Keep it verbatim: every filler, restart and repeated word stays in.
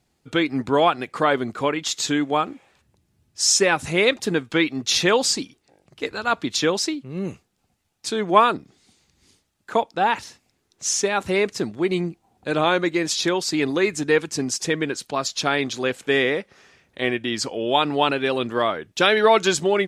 beaten Brighton at Craven Cottage two one. Southampton have beaten Chelsea. Get that up here, Chelsea. Mm. two one. Cop that. Southampton winning at home against Chelsea, and Leeds at Everton's ten minutes plus change left there. And it is one one at Elland Road. Jamie Rogers, morning.